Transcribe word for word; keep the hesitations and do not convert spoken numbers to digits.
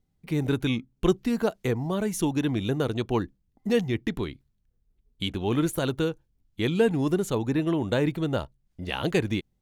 കേന്ദ്രത്തിൽ പ്രത്യേക എം.ആർ.ഐ. സൗകര്യം ഇല്ലെന്നറിഞ്ഞപ്പോൾ ഞാൻ ഞെട്ടിപ്പോയി. ഇതുപോലൊരു സ്ഥലത്ത് എല്ലാ നൂതന സൗകര്യങ്ങളും ഉണ്ടായിരിക്കുമെന്നാ ഞാൻ കരുതിയെ.